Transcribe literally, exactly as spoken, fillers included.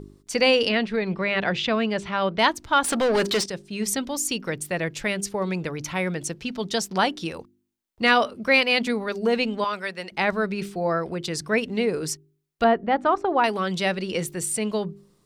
Today, Andrew and Grant are showing us how that's possible with just a few simple secrets that are transforming the retirements of people just like you. Now, Grant and Andrew were living longer than ever before, which is great news, but that's also why longevity is the single